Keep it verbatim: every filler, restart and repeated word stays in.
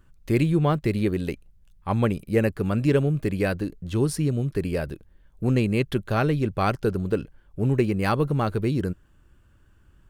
தெரியுமா தெரியவில்லை அம்மணி எனக்கு மந்திரமும் தெரியாது ஜோசியமும் தெரியாது உன்னை நேற்றுக் காலையில் பார்த்தது முதல் உன்னுடைய ஞாபகமாகவே இருந்.